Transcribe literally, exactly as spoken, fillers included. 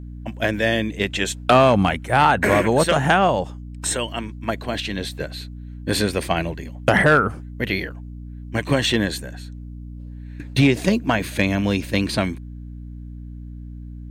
and then it just... Oh, my God, Bubba. What so, the hell? So um, my question is this. This is the final deal. The hair. Right here. My question is this. Do you think my family thinks I'm